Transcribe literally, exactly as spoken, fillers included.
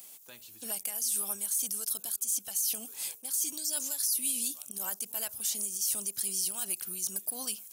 Vacas, je vous remercie de votre participation. Merci de nous avoir suivis. Ne ratez pas la prochaine édition des prévisions avec Louise McCauley.